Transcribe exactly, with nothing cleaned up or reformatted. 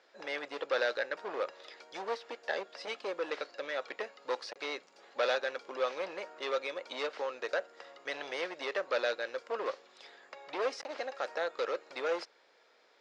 මේ විදිහට බලා ගන්න පුළුවන්. U S B Type C cable එකක් තමයි අපිට box එකේ බලා ගන්න පුළුවන් වෙන්නේ. ඒ වගේම earphone දෙකත් මෙන්න මේ විදිහට බලා ගන්න පුළුවන්. device එක ගැන කතා කරොත් device